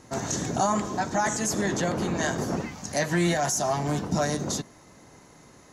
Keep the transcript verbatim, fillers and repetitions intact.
Um, at practice we were joking that every uh, song we played should